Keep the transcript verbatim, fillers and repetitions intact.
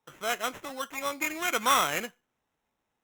In fact, I'm still working on getting rid of mine.